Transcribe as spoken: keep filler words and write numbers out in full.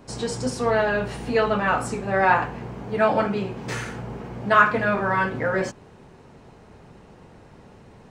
just to sort of feel them out, see where they're at. You don't want to be knocking over onto your wrist.